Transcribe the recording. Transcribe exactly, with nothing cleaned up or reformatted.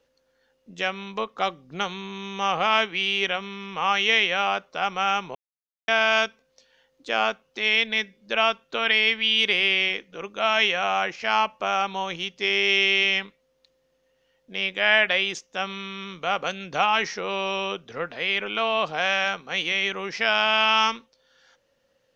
जम्बुकग्नं महावीरं मायया तममोहयत् जाते निद्रात्वरे वीरे दुर्गाया शापमोहिते निगडैस्तं बबन्धाशो दृढैर्लोहमयैरुषा